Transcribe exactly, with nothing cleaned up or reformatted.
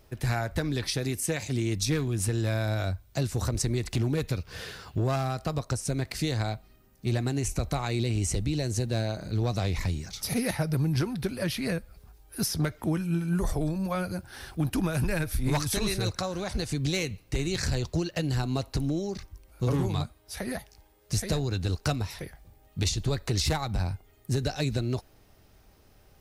تملك شريط ساحلي يتجاوز ال ألف وخمسمائة كيلومتر، وطبق السمك فيها إلى من استطاع إليه سبيلا، زاد الوضع يحير. صحيح، هذا من جملة الأشياء، السمك واللحوم و... وانتم هنا في وقت اللي نلقاو روحنا في بلاد تاريخها يقول أنها مطمور روما. صحيح. تستورد صحيح. القمح صحيح. باش توكل شعبها، زاد أيضا نقطة